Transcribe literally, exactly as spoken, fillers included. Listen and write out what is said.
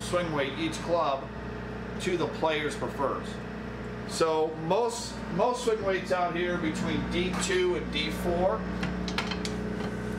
swing weight each club to the players prefers. So most most swing weights out here between D two and D four.